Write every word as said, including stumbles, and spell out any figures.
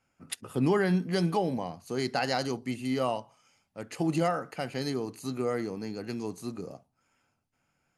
很多人认购嘛，所以大家就必须要呃抽签儿，看谁的有资格儿有那个认购资格。